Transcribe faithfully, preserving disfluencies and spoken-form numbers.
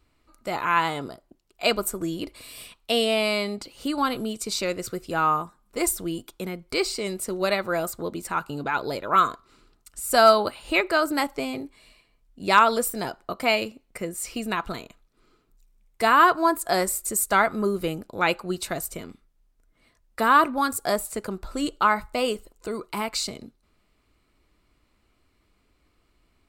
that I'm able to lead. And he wanted me to share this with y'all this week, in addition to whatever else we'll be talking about later on. So here goes nothing. Y'all listen up, okay? Because he's not playing. God wants us to start moving like we trust him. God wants us to complete our faith through action.